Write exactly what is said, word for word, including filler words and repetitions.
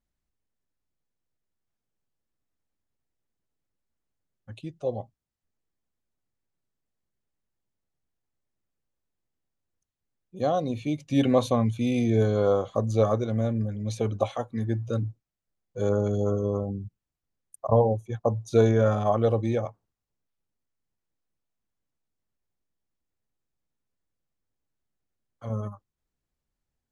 اكيد طبعا. يعني في كتير، مثلا في آه، حد زي عادل امام من الناس اللي بتضحكني جدا. اه. آه، في حد زي علي ربيع. آه،